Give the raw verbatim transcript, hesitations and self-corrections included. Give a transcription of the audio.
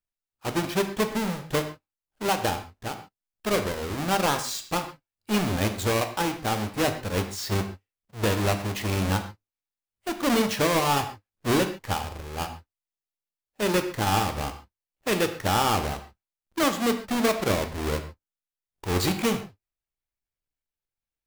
Ad un certo punto la gatta trovò una raspa in mezzo ai tanti attrezzi della cucina e cominciò a leccarla. E leccava, e leccava, non smetteva proprio, così che